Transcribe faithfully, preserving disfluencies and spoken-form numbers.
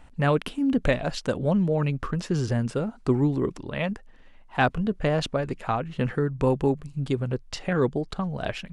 Now it came to pass that one morning Princess Zenza, the ruler of the land, happened to pass by the cottage and heard Bobo being given a terrible tongue lashing.